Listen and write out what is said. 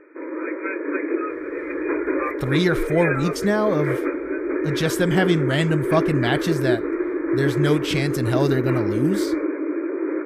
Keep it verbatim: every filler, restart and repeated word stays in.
three or four weeks now of just them having random fucking matches that there's no chance in hell they're gonna lose.